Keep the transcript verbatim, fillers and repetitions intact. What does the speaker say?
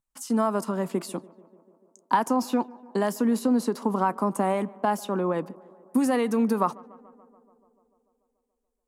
pertinent à votre réflexion. Attention, la solution ne se trouvera quant à elle pas sur le web. Vous allez donc devoir